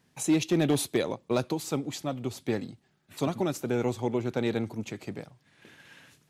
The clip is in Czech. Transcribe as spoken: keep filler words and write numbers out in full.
asi ještě nedospěl. Letos jsem už snad dospělý. Co nakonec tedy rozhodlo, že ten jeden krůček chyběl?